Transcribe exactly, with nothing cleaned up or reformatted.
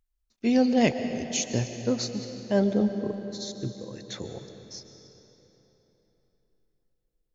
Be a language that doesn't depend on books to blow it forward.